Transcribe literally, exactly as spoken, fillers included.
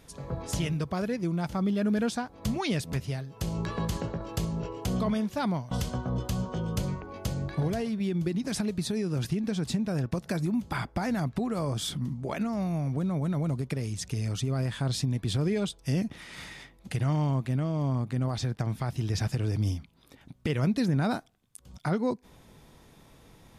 siendo padre de una familia numerosa muy especial. ¡Comenzamos! Hola y bienvenidos al episodio doscientos ochenta del podcast de Un Papá en Apuros. Bueno, bueno, bueno, bueno, ¿qué creéis? ¿Que os iba a dejar sin episodios? ¿Eh? Que no, que no, que no va a ser tan fácil deshaceros de mí. Pero antes de nada, algo